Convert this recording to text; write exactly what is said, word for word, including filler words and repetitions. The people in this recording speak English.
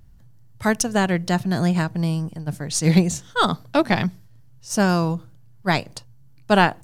Parts of that are definitely happening in the first series. Huh. Okay. So, right. But I,